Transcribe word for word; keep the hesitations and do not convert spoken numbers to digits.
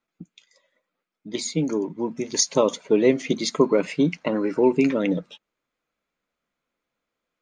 This single would be the start of a lengthy discography and revolving line-up.